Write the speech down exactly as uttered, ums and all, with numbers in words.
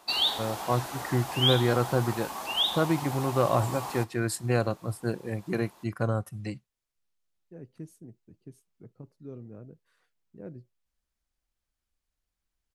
e, farklı kültürler yaratabilir. Tabii ki bunu da ahlak çerçevesinde yaratması e, gerektiği kanaatindeyim. Ya kesinlikle kesinlikle katılıyorum yani. Yani